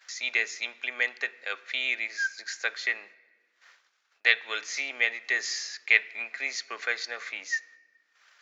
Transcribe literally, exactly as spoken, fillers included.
Seed has implemented a fee restriction that will see Meditas get increased professional fees.